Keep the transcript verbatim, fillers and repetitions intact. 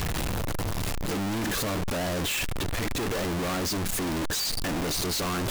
The Meat Club badge depicted a rising phoenix and was designed